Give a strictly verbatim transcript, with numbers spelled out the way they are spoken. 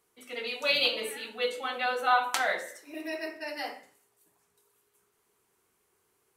He's going to be waiting to see which one goes off first.